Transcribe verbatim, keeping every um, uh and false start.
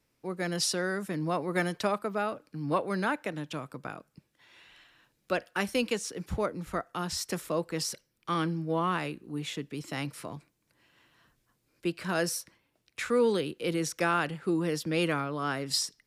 we're going to serve and what we're going to talk about and what we're not going to talk about. But I think it's important for us to focus on why we should be thankful, because truly it is God who has made our lives